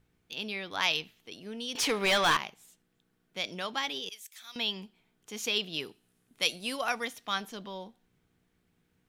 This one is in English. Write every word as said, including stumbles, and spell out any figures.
in your life that you need to realize that nobody is coming to save you, that you are responsible